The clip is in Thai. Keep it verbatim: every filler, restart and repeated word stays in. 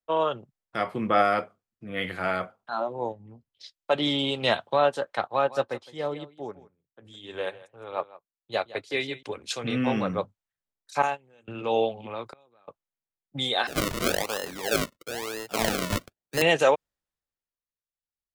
ต้นครับคุณบาสยังไงครับครับผมพอดีเนี่ยว่าจะกะว่าจะไปเที่ยวญี่ปุ่นพอดีเลยเออแบบอยากไปเที่ยวญี่ปุ่นช่วงนี้เพอืมราะเหมือนแบบค่าเงินลงแล้วก็แบบมีอาหารอร่อยๆเยอะเออไม่แน่ใจว่า